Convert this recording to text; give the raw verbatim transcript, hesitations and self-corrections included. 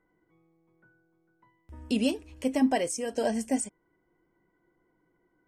Y bien, ¿qué te han parecido todas estas